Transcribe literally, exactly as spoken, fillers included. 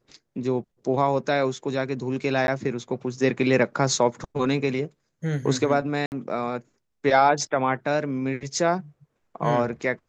जो पोहा होता है उसको जाके धुल के लाया, फिर उसको कुछ देर के लिए रखा सॉफ्ट होने के लिए। हम्म। उसके हम्म। बाद मैं अ, प्याज टमाटर मिर्चा और हम्म। क्या